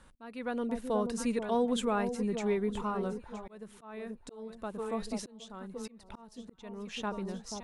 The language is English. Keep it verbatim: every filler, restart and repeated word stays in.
Maggie ran on before to see that all was right in the dreary parlour, where the fire, dulled by the frosty sunshine, seemed part of the general shabbiness.